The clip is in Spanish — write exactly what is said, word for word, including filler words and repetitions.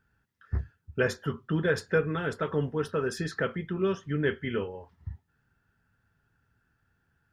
La estructura externa está compuesta de seis capítulos y un epílogo.